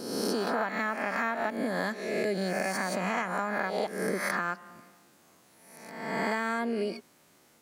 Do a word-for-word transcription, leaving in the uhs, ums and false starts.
ขี่ทอดหน้าประทาวัดเหนือโดยมีประชาชนให้การต้อนรับอย่างคึกคักด้านวิ